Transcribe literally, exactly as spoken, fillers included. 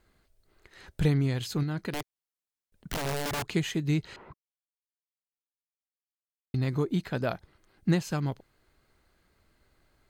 Premiersunak prorokešidi nego ikada, ne samo